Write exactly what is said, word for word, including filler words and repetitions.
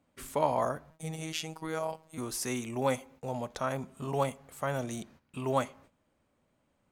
Far in Haitian Creole, you will say loin. One more time, loin. Finally, loin.